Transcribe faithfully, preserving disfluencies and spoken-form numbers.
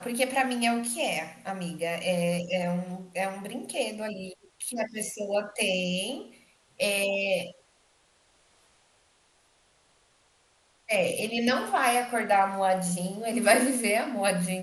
Porque para mim é o que é, amiga, é é um é um brinquedo ali que a pessoa tem, eh é, ele não vai acordar amuadinho, ele vai viver amuadinho